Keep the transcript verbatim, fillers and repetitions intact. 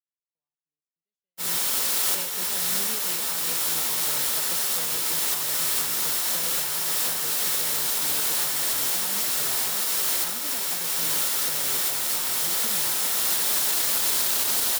It was immediately obvious to me onwards that the spray in all of these scents was so bad I started to barely see the Calvin Klein one, if at all. I don't think I've ever seen spray that bad. You could not